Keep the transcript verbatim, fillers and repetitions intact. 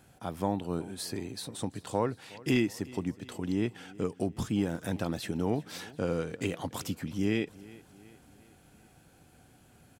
à vendre ses, son, son pétrole et ses produits pétroliers euh, aux prix internationaux euh, et en particulier